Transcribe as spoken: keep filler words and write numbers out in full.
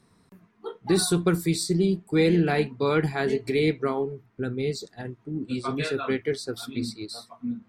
This superficially quail-like bird has grey-brown plumage and two easily separated subspecies.